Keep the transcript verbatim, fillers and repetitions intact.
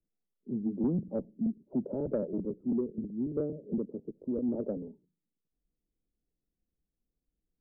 Sie ging auf die Futaba-Oberschule in Suwa in der Präfektur Nagano.